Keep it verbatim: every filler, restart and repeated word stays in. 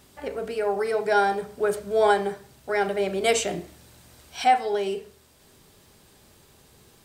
it would be a real gun with one round of ammunition, heavily